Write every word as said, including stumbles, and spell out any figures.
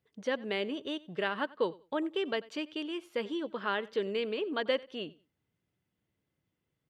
जब मैंने एक ग्राहक को उनके बच्चे के लिए सही उपहार चुनने में मदद की।